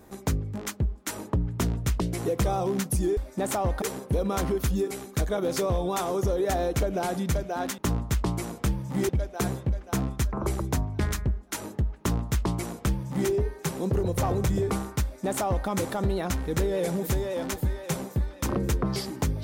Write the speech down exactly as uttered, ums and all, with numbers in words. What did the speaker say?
Ye ka untie na sa o ka be ma hwefie kakra be so ho a o so ri a twa na adi twa na adi bi twa na adi twa na adi bi on promo fa un die na sa o ka me kamia e be ye hu fe ye hu